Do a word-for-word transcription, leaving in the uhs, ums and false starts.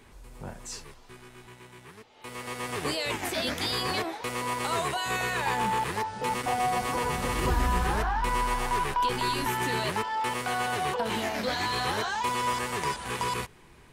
Let's. We are taking over. Get used to it. Okay.